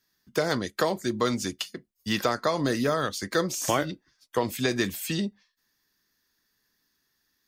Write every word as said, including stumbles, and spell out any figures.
temps, mais contre les bonnes équipes, il est encore meilleur. C'est comme si, ouais. contre Philadelphie,